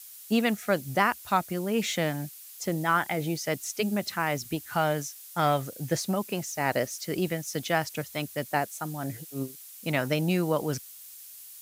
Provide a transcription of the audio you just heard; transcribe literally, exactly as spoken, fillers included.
even for that population to not, as you said, stigmatize because of the smoking status, to even suggest or think that that's someone who, you know, they knew what was